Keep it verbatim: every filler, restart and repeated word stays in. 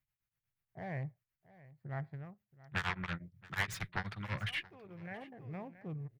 É, você não acha não? Não, mano, nesse ponto eu não acho. Tudo, né? Não tudo.